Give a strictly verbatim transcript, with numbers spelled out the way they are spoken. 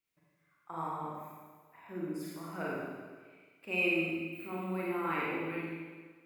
of Homes for Hope came from when I already